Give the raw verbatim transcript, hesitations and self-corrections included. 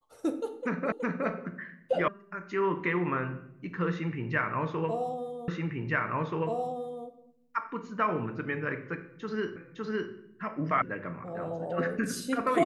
有，他就给我们一颗星评价，然后说哦星评价，然后说哦他不知道我们这边在在，就是就是他无法在干嘛这样子，就哦，是他都已奇怪，